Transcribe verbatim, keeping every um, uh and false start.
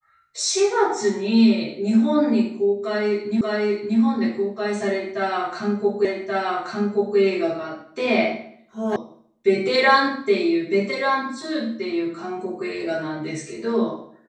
しがつに日本に公開、日本日本で公開された韓国、た韓国映画があって、はい。ベテランっていう、ベテランツーっていう韓国映画なんですけど、